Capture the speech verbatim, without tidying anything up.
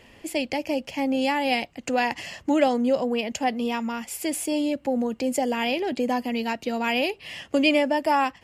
စိတ်တိုက်ခိုက်ခံနေရတဲ့အတွက်မူတုံမျိုးအဝင်အထွက်နေရာမှာစစ်ဆေးရေးပုံမတင်ကျက်လာတယ်လို့ဒေသခံတွေကပြောပါတယ်။မွန်ပြည်နယ်ဘက်က